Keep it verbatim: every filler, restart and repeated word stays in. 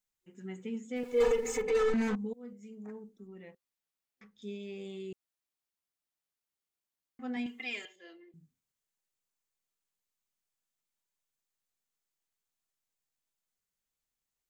Mas tenho certeza que você tem uma boa desenvoltura, porque na empresa.